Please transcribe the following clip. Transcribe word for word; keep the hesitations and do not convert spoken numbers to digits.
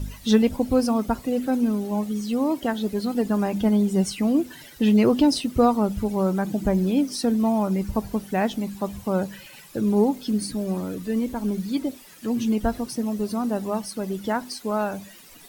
Je les propose en, par téléphone ou en visio car j'ai besoin d'être dans ma canalisation. Je n'ai aucun support pour euh, m'accompagner, seulement euh, mes propres flashs, mes propres euh, mots qui me sont euh, donnés par mes guides. Donc je n'ai pas forcément besoin d'avoir soit des cartes, soit